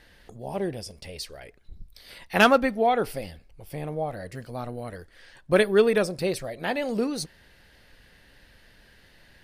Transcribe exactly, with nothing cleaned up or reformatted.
water doesn't taste right. And I'm a big water fan. I'm a fan of water. I drink a lot of water. But it really doesn't taste right. And I didn't lose